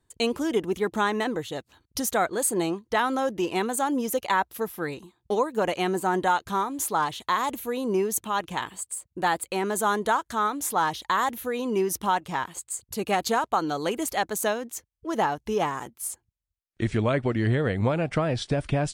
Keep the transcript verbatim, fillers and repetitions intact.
Included with your Prime membership. To start listening, download the Amazon Music app for free or go to amazon.com slash ad-free news podcasts. That's amazon.com slash ad-free news podcasts to catch up on the latest episodes without the ads. If you like what you're hearing, why not try a StephCast